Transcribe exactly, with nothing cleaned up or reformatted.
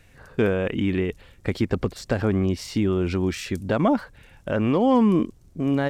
или какие-то потусторонние силы, живущие в домах, но, наверное,